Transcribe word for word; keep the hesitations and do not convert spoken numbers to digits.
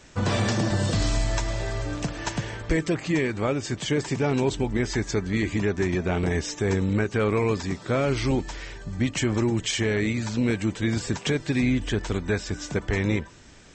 Petak je dvadeset šesti dan osmog mjeseca dvije hiljade jedanaeste. Meteorolozi kažu bit će vruće između trideset četiri i četrdeset stepeni.